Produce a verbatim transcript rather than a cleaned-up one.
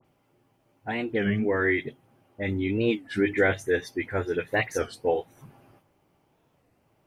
I am getting worried, and you need to address this because it affects us both.